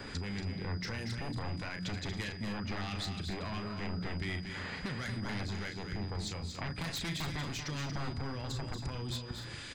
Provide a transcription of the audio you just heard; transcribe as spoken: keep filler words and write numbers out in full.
women or trans people, in fact, just to get more jobs and to be honored and to be you know, recognized as regular people. So our cat speech, I thought was strong. Paul Porter also proposed